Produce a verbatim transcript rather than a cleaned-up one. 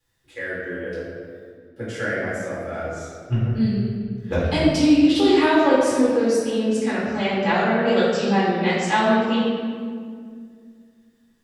character to portray myself as. Mhm. And do you usually have, like, some of those themes kinda planned out already? Like, do you have your next album theme